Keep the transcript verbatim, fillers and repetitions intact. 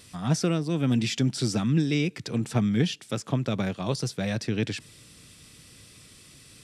Maß oder so, wenn man die Stimmen zusammenlegt und vermischt, was kommt dabei raus? Das wäre ja theoretisch